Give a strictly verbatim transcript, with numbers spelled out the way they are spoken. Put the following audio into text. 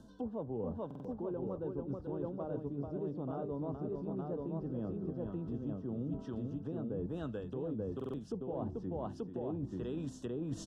Por favor, por favor, escolha uma das opções para ser direcionado ao nosso time de atendimento. Digite um, vendas, vendas, dois, suporte, três, três,